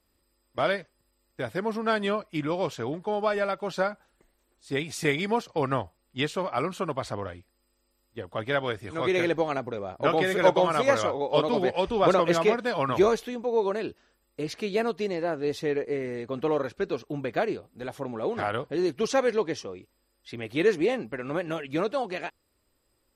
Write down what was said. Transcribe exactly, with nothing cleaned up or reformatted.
¿vale? Te hacemos un año y luego, según cómo vaya la cosa, si seguimos o no. Y eso, Alonso no pasa por ahí. Ya, cualquiera puede decir... No quiere que le pongan a prueba. No o quiere que le pongan a prueba. O, o, o, no tú, o tú vas bueno, con es a muerte o no. Yo estoy un poco con él. Es que ya no tiene edad de ser, eh, con todos los respetos, un becario de la Fórmula uno. Claro. Es decir, tú sabes lo que soy. Si me quieres, bien, pero no me, no, yo no tengo que...